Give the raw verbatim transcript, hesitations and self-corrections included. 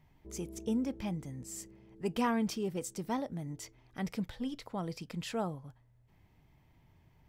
Its independence, the guarantee of its development and complete quality control.